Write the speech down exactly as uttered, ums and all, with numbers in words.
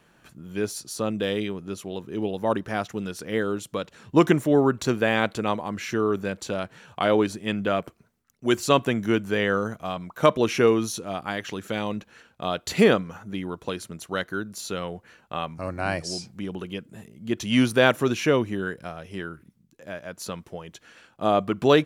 this Sunday. This will have, it will have already passed when this airs, but looking forward to that, and I'm, I'm sure that uh, I always end up with something good there. A um, couple of shows uh, I actually found uh, Tim, the Replacements record, so um, oh, nice. We'll be able to get get to use that for the show here uh, here at, at some point. Uh, but Blake,